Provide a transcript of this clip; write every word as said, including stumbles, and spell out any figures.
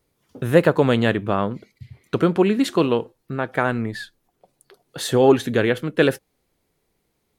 δέκα κόμμα εννιά rebound, το οποίο είναι πολύ δύσκολο να κάνεις σε όλη την καριέρα. Τελευταία